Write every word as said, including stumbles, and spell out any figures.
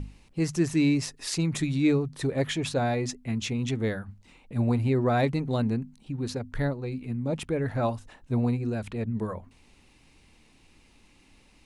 His disease seemed to yield to exercise and change of air, and when he arrived in London, he was apparently in much better health than when he left Edinburgh.